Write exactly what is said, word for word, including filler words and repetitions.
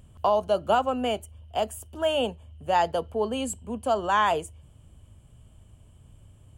of the government explained that the police brutalized